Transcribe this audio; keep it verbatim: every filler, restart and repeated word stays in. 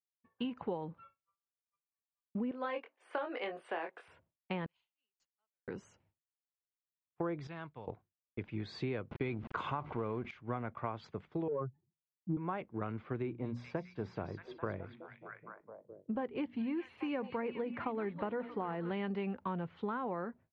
Equal. We like some insects and hate others. For example, if you see a big cockroach run across the floor, you might run for the insecticide spray. But if you see a brightly colored butterfly landing on a flower,